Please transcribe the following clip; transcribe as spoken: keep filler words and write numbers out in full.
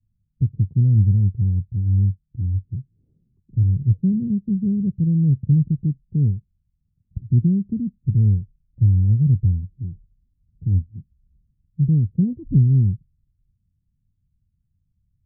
曲なんじゃないかなと思っています。あの エスエヌエス 上でこれね、この曲ってビデオクリップであの流れたんですよ、当時。で、その時に